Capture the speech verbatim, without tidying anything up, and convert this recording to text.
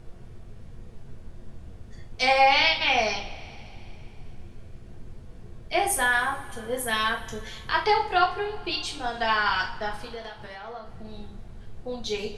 É, exato, exato. Até o próprio impeachment da, da filha da Bella com, com o Jake.